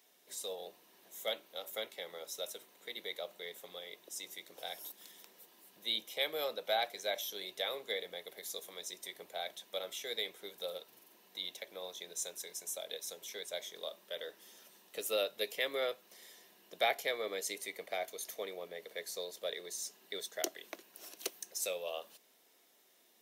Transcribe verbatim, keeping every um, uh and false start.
pixel front uh, front camera, so that's a pretty big upgrade from my Z three Compact. The camera on the back is actually downgraded megapixel from my Z three Compact, but I'm sure they improved the the technology and the sensors inside it, so I'm sure it's actually a lot better. Because the the camera, the back camera of my Z three Compact was twenty-one megapixels, but it was it was crappy. So uh,